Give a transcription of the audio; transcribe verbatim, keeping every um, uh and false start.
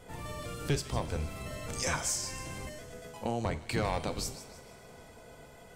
Fist pumping. Yes! Oh my god, that was...